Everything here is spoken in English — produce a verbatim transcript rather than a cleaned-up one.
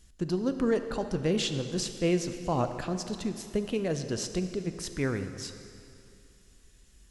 The deliberate cultivation of this phase of thought constitutes thinking as a distinctive experience.